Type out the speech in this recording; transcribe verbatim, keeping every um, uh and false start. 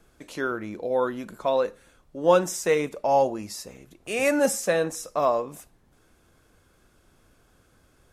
security, or you could call it once saved, always saved, in the sense of